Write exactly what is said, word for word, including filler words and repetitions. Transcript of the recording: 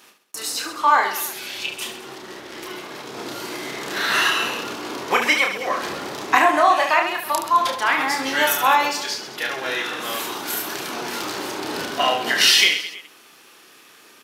There's two cars. When did they get more? I don't know. That guy made a phone call at the diner. I mean, that's why. Let's just get away from them. Oh, you're shitty.